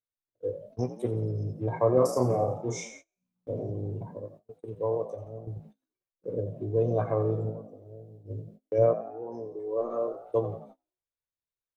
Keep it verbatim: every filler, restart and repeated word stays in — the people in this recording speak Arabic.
ممكن اللي حواليه أصلا ما يعرفوش، يعني اللي حواليه ممكن يبقى هو تمام، آه، بيبين اللي حواليه إن هو تمام وبتاع، وهو من جواه اتدمر.